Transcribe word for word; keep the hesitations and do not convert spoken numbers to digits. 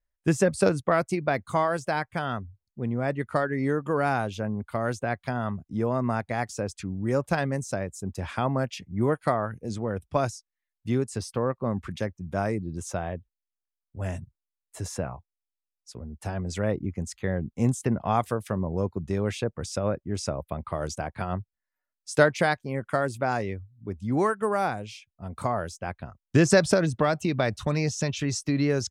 This episode is brought to you by Cars dot com. When you add your car to your garage on Cars dot com, you'll unlock access to real-time insights into how much your car is worth, plus view its historical and projected value to decide when to sell. So when the time is right, you can secure an instant offer from a local dealership or sell it yourself on Cars dot com. Start tracking your car's value with your garage on Cars dot com. This episode is brought to you by twentieth Century Studios